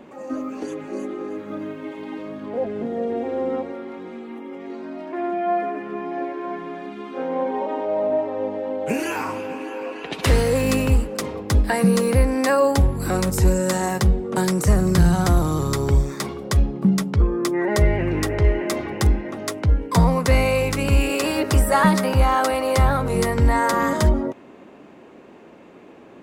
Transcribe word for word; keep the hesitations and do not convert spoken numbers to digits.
Hey, I didn't know how to laugh until now. Oh baby, bisa siya when it